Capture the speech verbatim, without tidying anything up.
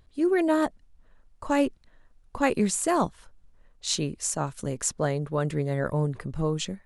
"You were not quite, quite yourself," she softly explained, wondering at her own composure.